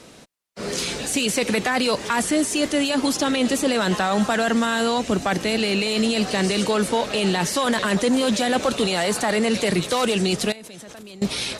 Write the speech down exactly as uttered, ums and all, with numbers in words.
Sí, secretario, hace siete días justamente se levantaba un paro armado por parte del E L N y el Clan del Golfo en la zona. ¿Han tenido ya la oportunidad de estar en el territorio? El ministro de Defensa también